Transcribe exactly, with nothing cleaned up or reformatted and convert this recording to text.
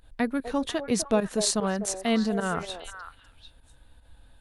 Agriculture is both a science and an art.